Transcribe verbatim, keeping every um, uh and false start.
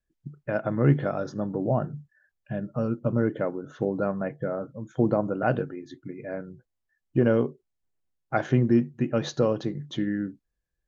uh, America as number one, and uh, America will fall down like uh, fall down the ladder basically. And you know, I think they, they are starting to